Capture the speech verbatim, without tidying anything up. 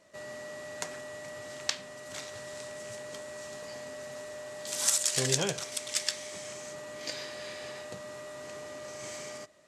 Righty-ho.